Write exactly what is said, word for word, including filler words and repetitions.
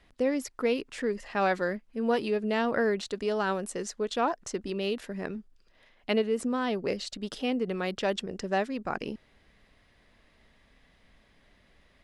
There is great truth, however, in what you have now urged of the allowances which ought to be made for him, and it is my wish to be candid in my judgment of everybody.